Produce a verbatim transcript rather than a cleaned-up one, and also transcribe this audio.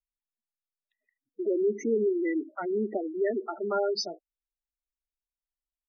Domizienen agintaldian armadan sartu.